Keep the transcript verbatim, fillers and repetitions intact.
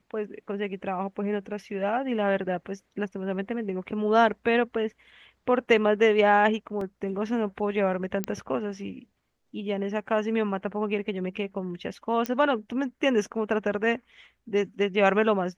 pues conseguí trabajo pues en otra ciudad y la verdad pues lastimosamente me tengo que mudar, pero pues por temas de viaje y como tengo, o sea, no puedo llevarme tantas cosas y, y ya en esa casa y mi mamá tampoco quiere que yo me quede con muchas cosas. Bueno, tú me entiendes, como tratar de, de, de llevarme lo más